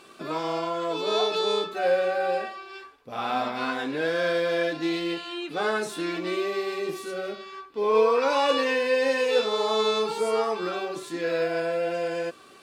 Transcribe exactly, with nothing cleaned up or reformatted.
rencontre par un divin s'unissent pour aller ensemble au ciel.